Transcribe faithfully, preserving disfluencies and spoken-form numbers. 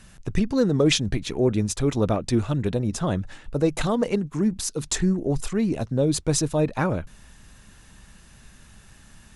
The people in the motion picture audience total about two hundred any time, but they come in groups of two or three at no specified hour.